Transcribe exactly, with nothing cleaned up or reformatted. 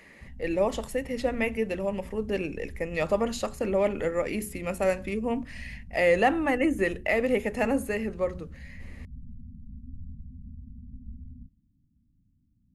اللي هو شخصية هشام ماجد، اللي هو المفروض ال... كان يعتبر الشخص اللي هو الرئيسي مثلا فيهم. آه لما نزل قابل، هي كانت هنا الزاهد برضو.